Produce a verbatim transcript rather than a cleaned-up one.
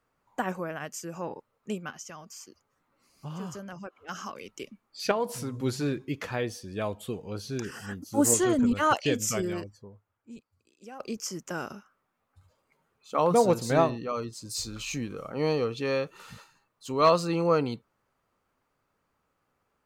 带回来之后立马消磁，啊、就真的会比较好一点。消磁不是一开始要做，而是你之后就可能间断要做，要一直的。消磁是要一直持续的，因为有些主要是因为你